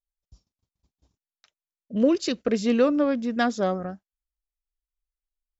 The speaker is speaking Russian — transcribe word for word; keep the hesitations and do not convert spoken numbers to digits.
мультик про зеленого динозавра